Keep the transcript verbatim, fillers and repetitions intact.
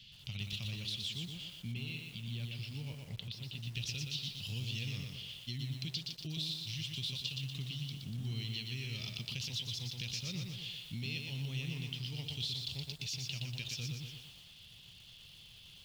par les travailleurs sociaux, mais il y a toujours entre cinq et dix personnes qui reviennent. Il y a eu une petite hausse juste au sortir du Covid où euh, il y avait à peu près cent soixante personnes, mais en moyenne on est toujours entre cent trente et cent quarante personnes